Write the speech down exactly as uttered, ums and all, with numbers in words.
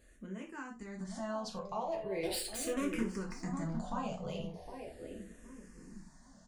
When they got there, the fowls were all at roost, so they could look at them quietly.